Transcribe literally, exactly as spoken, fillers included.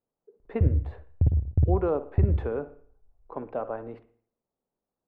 Pint oder Pinte kommt dabei nicht